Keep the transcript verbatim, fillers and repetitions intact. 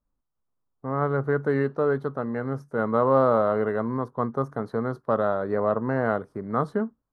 Órale, fíjate, yo ahorita de hecho también este, andaba agregando unas cuantas canciones para llevarme al gimnasio.